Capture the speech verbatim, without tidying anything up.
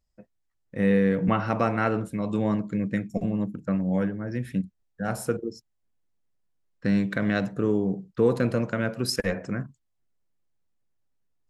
É, uma rabanada no final do ano que não tem como não fritar no óleo, mas enfim, graças a Deus tem caminhado pro, tô tentando caminhar para o certo, né?